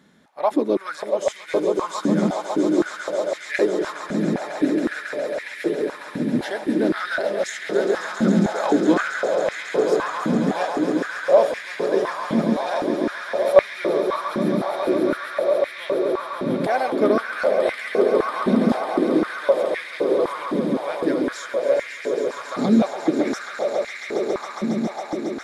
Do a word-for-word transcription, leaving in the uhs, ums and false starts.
رفض الوزير السوري مشددا على أن السودان يهتم بأوضاع وكان القرار الأمريكي يتعلق